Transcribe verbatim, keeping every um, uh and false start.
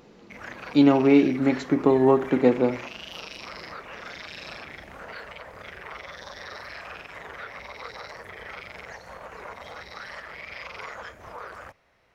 In a way, it makes people work together.